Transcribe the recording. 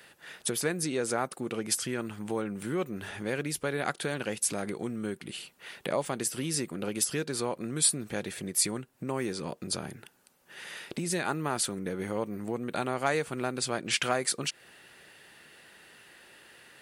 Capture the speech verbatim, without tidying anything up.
Selbst wenn Sie Ihr Saatgut registrieren wollen würden, wäre dies bei der aktuellen Rechtslage unmöglich. Der Aufwand ist riesig und registrierte Sorten müssen per Definition neue Sorten sein. Diese Anmaßungen der Behörden wurden mit einer Reihe von landesweiten Streiks und